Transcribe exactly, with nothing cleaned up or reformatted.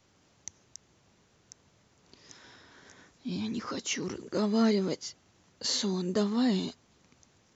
я не хочу разговаривать сон давай